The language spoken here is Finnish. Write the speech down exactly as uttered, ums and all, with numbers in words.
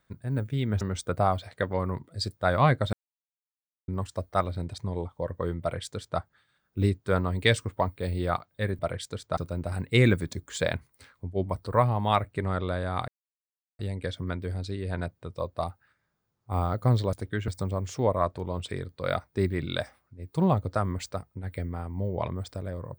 Ennen viimeistä tämä olisi ehkä voinut esittää jo aikaisemmin, nostaa tällaisen tästä nollakorkoympäristöstä liittyen noihin keskuspankkeihin ja eripäristöstä, joten tähän elvytykseen. On pumpattu rahaa markkinoille ja Jenkeissä on menty ihan siihen, että tota, ää, kansalaisten kysystä on saanut suoraa tulonsiirtoja tilille. Niin tullaanko tämmöistä näkemään muualla myös täällä Euroopassa?